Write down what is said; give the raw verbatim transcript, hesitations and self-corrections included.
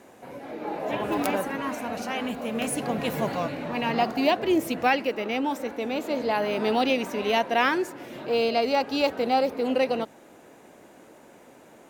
¿Qué actividades se van a desarrollar en este mes y con qué foco? Bueno, la actividad principal que tenemos este mes es la de memoria y visibilidad trans. Eh, la idea aquí es tener este, un reconocimiento